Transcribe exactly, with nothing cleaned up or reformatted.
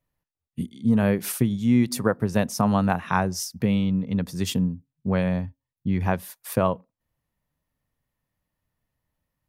you know, for you to represent someone that has been in a position where you have felt